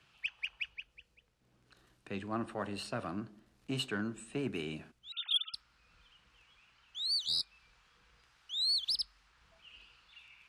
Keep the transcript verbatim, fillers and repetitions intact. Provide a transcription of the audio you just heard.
Page one forty-seven, Eastern Phoebe.